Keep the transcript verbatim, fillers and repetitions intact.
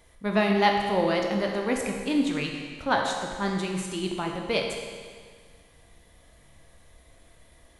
Ravone leapt forward and, at the risk of injury, clutched the plunging steed by the bit.